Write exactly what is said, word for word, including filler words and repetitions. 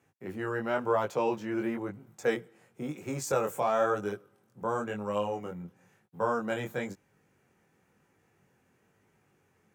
If you remember, I told you that he would take, he, he set a fire that burned in Rome and burned many things.